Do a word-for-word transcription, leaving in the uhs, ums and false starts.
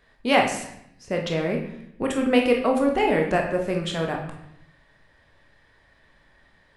"Yes," said Jerry, "which would make it over there that the thing showed up."